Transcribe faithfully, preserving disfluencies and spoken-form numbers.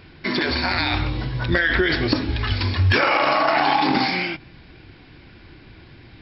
Says hi. Merry Christmas.